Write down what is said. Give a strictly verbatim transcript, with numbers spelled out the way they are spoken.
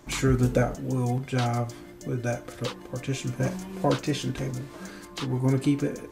I'm sure that that will jive with that partition partition table. So we're going to keep it